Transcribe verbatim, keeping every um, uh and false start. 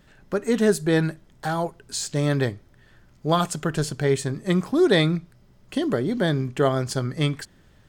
but it has been outstanding. Lots of participation, including Kimbra. You've been drawing some inks.